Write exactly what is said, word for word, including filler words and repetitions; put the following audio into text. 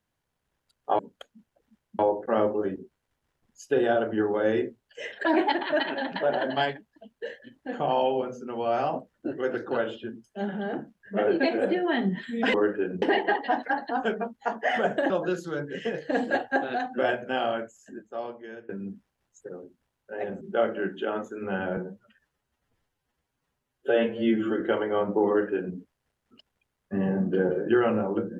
I'll, I'll probably stay out of your way, but I might call once in a while with a question. Uh-huh. What are you guys doing? But no, this one, but no, it's it's all good. And so, and Doctor Johnson, uh, thank you for coming on board, and and uh, you're on a